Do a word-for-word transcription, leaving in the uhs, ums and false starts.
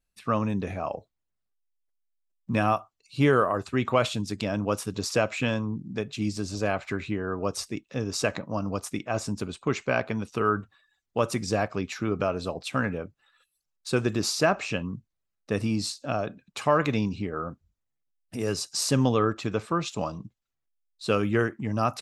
thrown into hell. Now, here are three questions again. What's the deception that Jesus is after here? What's the, uh, the second one? What's the essence of his pushback? And the third, what's exactly true about his alternative? So the deception that he's uh, targeting here is similar to the first one. So you're you're not